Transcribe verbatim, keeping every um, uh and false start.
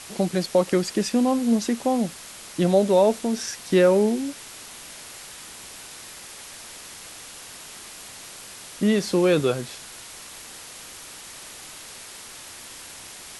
com o principal que eu esqueci o nome, não sei como. Irmão do Alphonse, que é o. Isso, o Edward.